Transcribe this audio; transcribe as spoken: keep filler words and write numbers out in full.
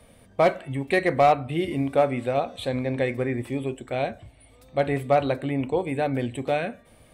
But UK के बाद भी इनका वीज़ा शेंगन का एक बार रिफ्यूज़ हो चुका है, बट इस बार लकीली इनको वीज़ा मिल चुका है।